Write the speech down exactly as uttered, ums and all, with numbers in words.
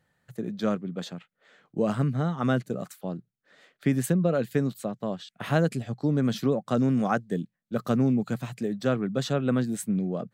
الإتجار بالبشر، وأهمها عمالة الأطفال. في ديسمبر ألفين وتسعة عشر أحالت الحكومة مشروع قانون معدل لقانون مكافحة الإتجار بالبشر لمجلس النواب،